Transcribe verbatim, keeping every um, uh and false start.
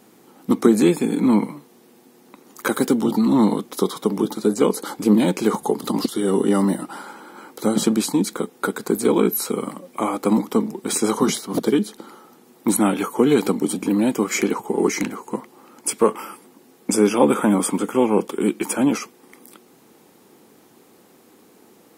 Ну, по идее, ну, как это будет, ну, тот, кто будет это делать, для меня это легко, потому что я, я умею. Пытаюсь объяснить, как, как это делается, а тому, кто, если захочет повторить, не знаю, легко ли это будет, для меня это вообще легко, очень легко. Типа, задержал дыхание, закрыл рот и, и тянешь.